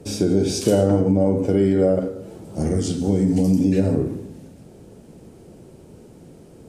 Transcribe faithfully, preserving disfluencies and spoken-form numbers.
Se vesteam un al treilea război mondial.